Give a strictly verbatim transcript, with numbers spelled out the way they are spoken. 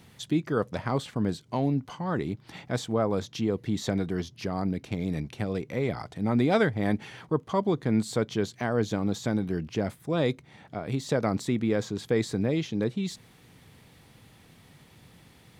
Speaker of the House from his own party, as well as G O P Senators John McCain and Kelly Ayotte. And on the other hand, Republicans such as Arizona Senator Jeff Flake, uh, he said on C B S's Face the Nation that he's